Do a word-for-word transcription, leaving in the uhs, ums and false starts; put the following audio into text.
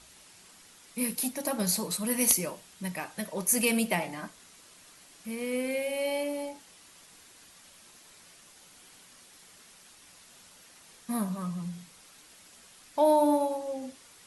いや、きっと多分そ、それですよ。なんか、なんかお告げみたいな。へえ。うんうんうん。おー。